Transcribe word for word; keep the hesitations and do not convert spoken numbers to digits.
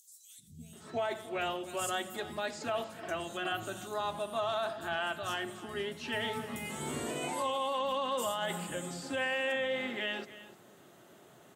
Quite well, but I give myself hell when at the drop of a hat I'm preaching. All I can say is